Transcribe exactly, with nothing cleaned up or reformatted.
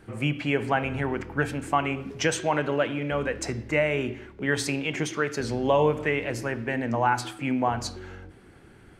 V P of Lending here with Griffin Funding. Just wanted to let you know that today we are seeing interest rates as low as they've been in the last few months.